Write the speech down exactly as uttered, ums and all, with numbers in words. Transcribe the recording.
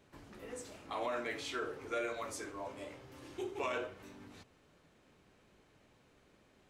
It is Jamie. I wanted to make sure because I didn't want to say the wrong name. But